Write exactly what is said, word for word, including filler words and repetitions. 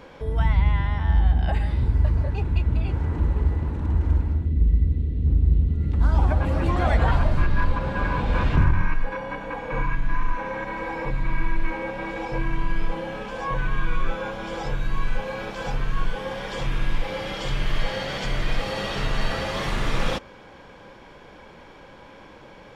Wow. Oh, what are you doing?